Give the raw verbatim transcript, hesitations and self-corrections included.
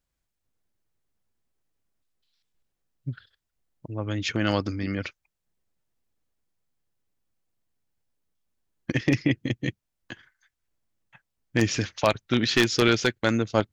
Valla ben hiç oynamadım, bilmiyorum. Neyse, farklı bir şey soruyorsak ben de farklı